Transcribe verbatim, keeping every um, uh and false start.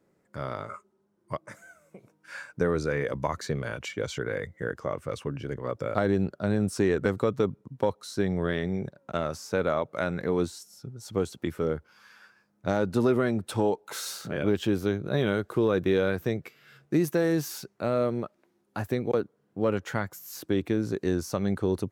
Uh, well, there was a, a boxing match yesterday here at Cloudfest. What did you think about that? I didn't. I didn't see it. They've got the boxing ring uh, set up, and it was supposed to be for uh, delivering talks, yeah. which is a you know cool idea. I think these days, um, I think what what attracts speakers is something cool to